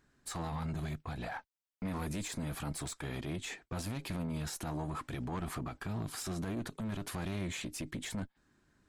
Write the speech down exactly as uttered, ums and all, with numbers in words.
лавандовые поля. Мелодичная французская речь, позвякивание столовых приборов и бокалов создают умиротворяющий, типично